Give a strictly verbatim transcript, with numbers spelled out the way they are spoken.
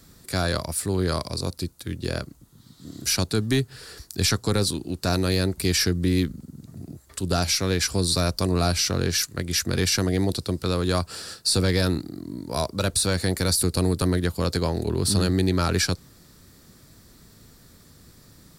a flowja, az attitűdje, stb. És akkor ez utána ilyen későbbi tudással és hozzátanulással és megismeréssel, meg én mondhatom például, hogy a szövegen, a rap szövegen keresztül tanultam meg gyakorlatilag angolul, szóval mm. minimálisat